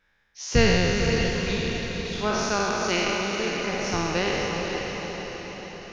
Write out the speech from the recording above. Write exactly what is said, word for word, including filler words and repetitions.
sept mille soixante-cinq quatre cent vingt